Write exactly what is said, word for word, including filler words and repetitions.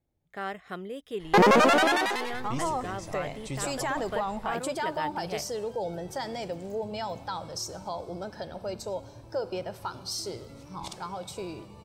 कार हमले के लिए对居家的关怀，居家关怀就是如果我们站内的屋窝没有到的时候，我们可能会做个别的访视，好，然后去。